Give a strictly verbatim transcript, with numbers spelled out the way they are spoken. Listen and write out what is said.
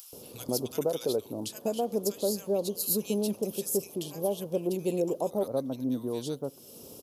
na gospodarkę leśną. Trzeba, żeby coś zrobić z usunięciem tych wszystkich drzew, żeby ludzie mieli opał. Radna gminy Białowieżak